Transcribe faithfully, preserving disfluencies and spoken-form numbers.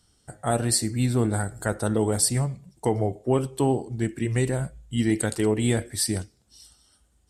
Ha recibido la catalogación como puerto de primera y de categoría especial.